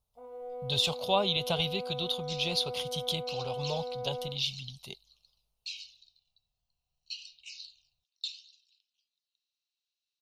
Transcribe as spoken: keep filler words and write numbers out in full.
De surcroît, il est arrivé que d'autres budgets soient critiqués pour leur manque d'intelligibilité.